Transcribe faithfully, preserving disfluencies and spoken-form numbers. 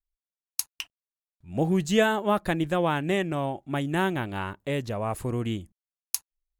Mũhunjia wa kanitha wa Neno Maina Ng'ang'a enja wa bũrũri.